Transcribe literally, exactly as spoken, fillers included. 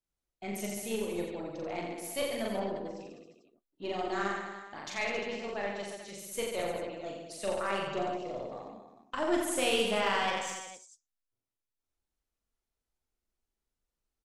and to see what you're going through and sit in the moment with you. You know, not, not try to make me feel better, just, just sit there with me, like, so I don't feel alone. I would say that